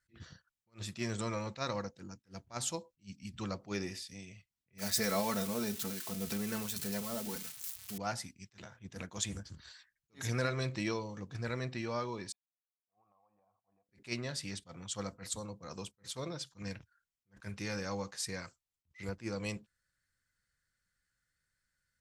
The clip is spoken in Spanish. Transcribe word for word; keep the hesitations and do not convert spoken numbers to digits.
Bueno, si tienes dónde anotar, ahora te la, te la paso y, y tú la puedes eh, eh, hacer ahora, ¿no? Dentro de cuando terminemos esta llamada, bueno, tú vas y, y te la, y te la cocinas. Lo Sí, que sí, generalmente yo, lo que generalmente yo hago es una olla, olla pequeña, si es para una sola persona o para dos personas, poner una cantidad de agua que sea relativamente